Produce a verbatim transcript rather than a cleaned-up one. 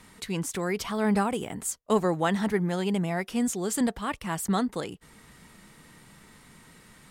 between storyteller and audience. Over one hundred million Americans listen to podcasts monthly.